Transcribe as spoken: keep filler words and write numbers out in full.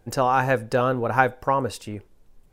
until I have done what I have promised you.